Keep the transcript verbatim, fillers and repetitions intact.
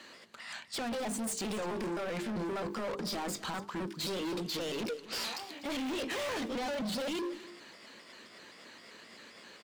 Joining us in studio will be Lori from the local jazz pop group Jade. Jade. You know, Jade